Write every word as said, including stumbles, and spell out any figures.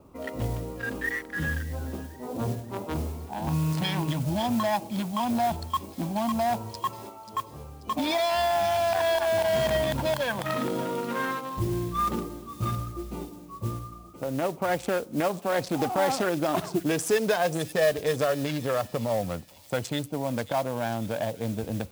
So you've one left, you've one left, you've one left. Yay! So no pressure, no pressure. The pressure is on. Lucinda, as we said, is our leader at the moment. So she's the one that got around uh, in the in the